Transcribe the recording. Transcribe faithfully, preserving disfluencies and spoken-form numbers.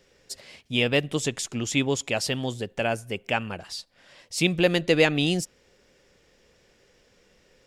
y eventos exclusivos que hacemos detrás de cámaras. Simplemente ve a mi Instagram